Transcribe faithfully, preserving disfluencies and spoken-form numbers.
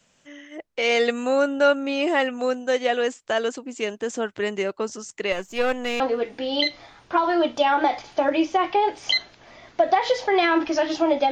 El mundo, mija, el mundo ya lo está lo suficiente sorprendido con sus creaciones. It would be probably would down that to thirty seconds, but that's just for now because I just want to